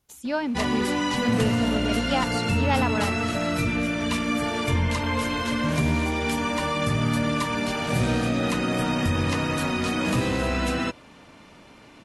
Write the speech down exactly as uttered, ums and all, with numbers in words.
Nació en Berlín, donde desarrollaría su vida laboral.